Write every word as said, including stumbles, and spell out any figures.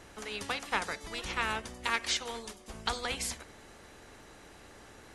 On the white fabric, we have actual a lace